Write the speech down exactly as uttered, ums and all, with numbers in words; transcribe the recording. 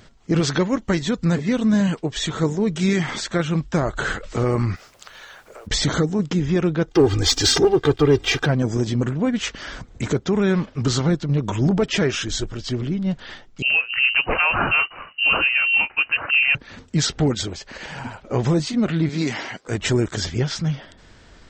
И разговор пойдет, наверное, о психологии, скажем так, эм, психологии веры-готовности. Слово, которое отчеканил Владимир Львович, и которое вызывает у меня глубочайшее сопротивление использовать. Владимир Леви человек известный,